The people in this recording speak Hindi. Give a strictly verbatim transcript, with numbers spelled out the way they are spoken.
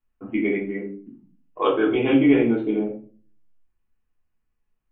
भी करेंगे और फिर अपनी हेल्प भी करेंगे उसके लिए।